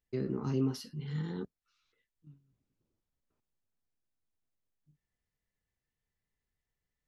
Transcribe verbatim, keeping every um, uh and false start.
いうのありますよね。